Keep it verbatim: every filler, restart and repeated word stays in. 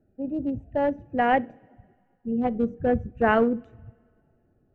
We discussed flood, we have discussed drought,